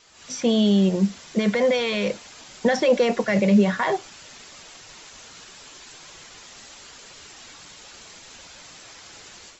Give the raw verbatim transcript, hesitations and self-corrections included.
Sí, depende, no sé en qué época querés viajar.